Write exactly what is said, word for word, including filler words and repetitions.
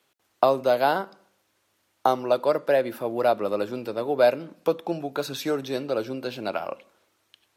El degà, amb l'acord previ favorable de la Junta de Govern, pot convocar sessió urgent de la Junta General.